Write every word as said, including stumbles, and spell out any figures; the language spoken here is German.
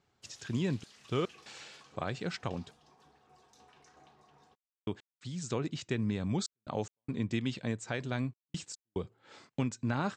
trainieren durfte, war ich erstaunt. So, wie soll ich denn mehr Muskeln aufbauen, indem ich eine Zeit lang nichts tue? Und nach